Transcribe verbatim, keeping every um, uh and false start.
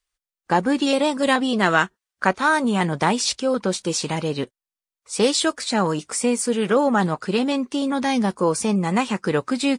ガブリエレ・グラビーナは、カターニアの大司教として知られる。聖職者を育成するローマのクレメンティーノ大学をせんななひゃくろくじゅう